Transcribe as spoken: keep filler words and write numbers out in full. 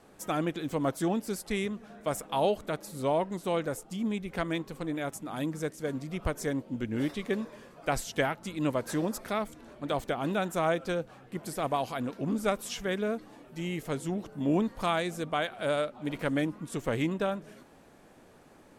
Das Arzneimittelinformationssystem, was auch dazu sorgen soll, dass die Medikamente von den Ärzten eingesetzt werden, die die Patienten benötigen. Das stärkt die Innovationskraft. Und auf der anderen Seite gibt es aber auch eine Umsatzschwelle, die versucht, Mondpreise bei äh, Medikamenten zu verhindern.